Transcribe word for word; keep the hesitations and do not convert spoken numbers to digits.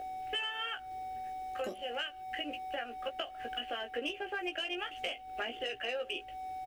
今週はくにちゃんこと深澤邦久さんに代わりまして毎週火曜日